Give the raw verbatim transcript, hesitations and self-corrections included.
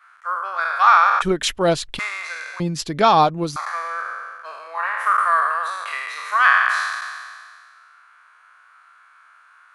To express kings and queens to God was the color of mourning for cardinals and kings of France.